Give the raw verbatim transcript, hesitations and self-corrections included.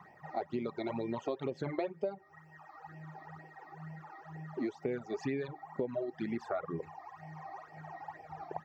Aquí lo tenemos nosotros en venta y ustedes deciden cómo utilizarlo.